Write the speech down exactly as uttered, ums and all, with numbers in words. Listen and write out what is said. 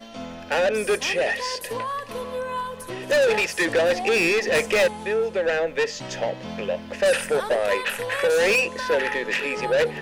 And a chest. Now all we need to do, guys, is again build around this top block. First of all by three, so we do this easy way.